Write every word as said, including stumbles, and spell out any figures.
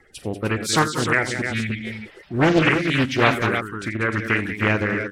but it certainly has to be really a huge effort to get everything together.